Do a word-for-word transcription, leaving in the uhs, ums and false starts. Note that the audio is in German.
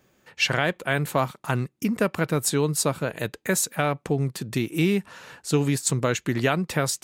Schreibt einfach an interpretationssache at s r punkt d e, so wie es zum Beispiel Jan Terst